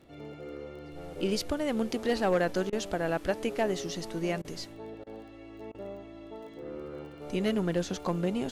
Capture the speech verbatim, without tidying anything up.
y dispone de múltiples laboratorios para la práctica de sus estudiantes. Tiene numerosos convenios